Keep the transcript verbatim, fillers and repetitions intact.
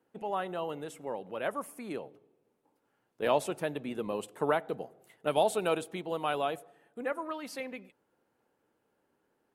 people I know in this world, whatever field, they also tend to be the most correctable. And I've also noticed people in my life who never really seem to